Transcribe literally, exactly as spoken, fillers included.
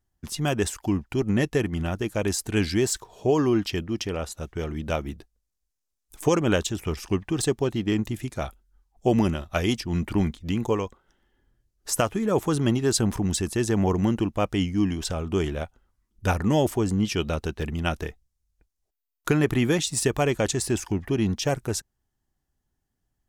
mulțimea de sculpturi neterminate care străjuiesc holul ce duce la statuia lui David. Formele acestor sculpturi se pot identifica. O mână aici, un trunchi dincolo. Statuile au fost menite să înfrumusețeze mormântul papei Iulius al doilea, dar nu au fost niciodată terminate. Când le privești, se pare că aceste sculpturi încearcă să